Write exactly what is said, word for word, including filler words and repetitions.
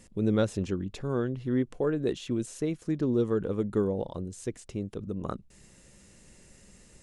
When the messenger returned, he reported that she was safely delivered of a girl on the sixteenth of the month.